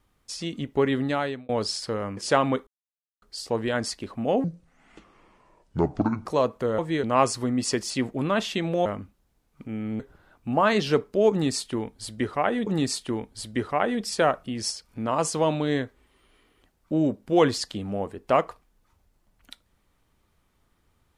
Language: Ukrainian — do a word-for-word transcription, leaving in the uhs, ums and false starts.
і порівняємо з цями слов'янських мов, наприклад, нові назви місяців у нашій мові майже повністю збігаються, збігаються із назвами у польській мові, так?